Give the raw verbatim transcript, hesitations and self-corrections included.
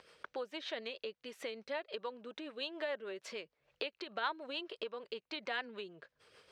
পজিশনে একটি সেন্টার এবং দুটি উইঙ্গার রয়েছে, একটি বাম উইং এবং একটি ডান উইং।